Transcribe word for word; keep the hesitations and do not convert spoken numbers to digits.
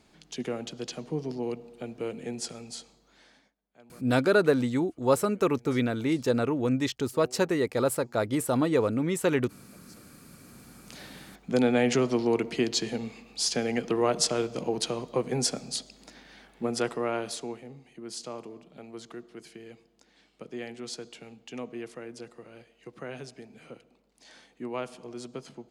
to go into the temple of the Lord and burn incense. ನಗರದಲ್ಲಿಯೂ ವಸಂತ ಋತುವಿನಲ್ಲಿ ಜನರು ಒಂದಿಷ್ಟು ಸ್ವಚ್ಛತೆಯ ಕೆಲಸಕ್ಕಾಗಿ ಸಮಯವನ್ನು ಮೀಸಲಿಡುತ್ತಾರೆ. Then an angel of the Lord appeared to him, standing at the right side of the altar of incense. When Zechariah saw him, he was startled and was gripped with fear. But the angel said to him, "Do not be afraid, Zechariah. Your prayer has been heard. Your wife Elizabeth will